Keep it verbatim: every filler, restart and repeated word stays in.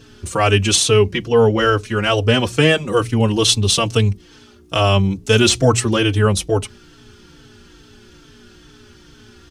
Friday, just so people are aware if you're an Alabama fan or if you want to listen to something um, that is sports related here on Sports.